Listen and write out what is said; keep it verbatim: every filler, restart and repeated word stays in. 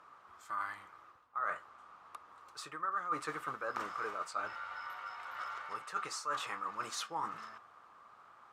Fine. Alright. So do you remember how he took it from the bed and he put it outside? Well, he took his sledgehammer and when he swung,